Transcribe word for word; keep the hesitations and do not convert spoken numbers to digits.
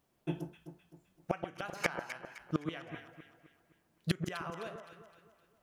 วันหยุดราชการนะรู้ยังหยุดยาวด้วย